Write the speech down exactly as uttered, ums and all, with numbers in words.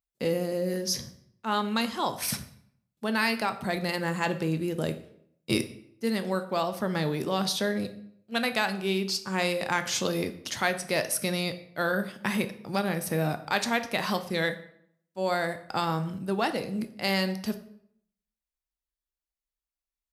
is um, my health. When I got pregnant and I had a baby, like it didn't work well for my weight loss journey. When I got engaged, I actually tried to get skinnier. I why did I say that? I tried to get healthier for um, the wedding and to